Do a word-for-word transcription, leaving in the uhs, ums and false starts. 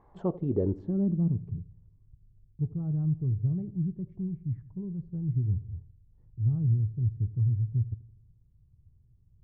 Co týden, celé dva roky. Pokládám to za nejužitečnější školu ve svém životě. Vážil jsem si toho, že jsme se